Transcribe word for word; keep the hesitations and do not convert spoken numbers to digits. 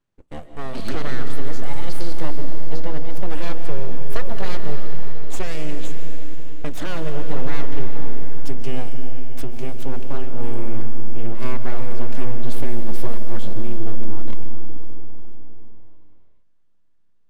entirely with a lot of people to get to get to a point where, you know, everybody is okay with just saying the fuck versus me looking on it.